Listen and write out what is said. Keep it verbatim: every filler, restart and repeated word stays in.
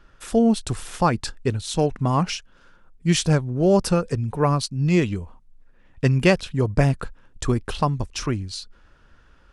forced to fight in a salt marsh, you should have water and grass near you, and get your back to a clump of trees.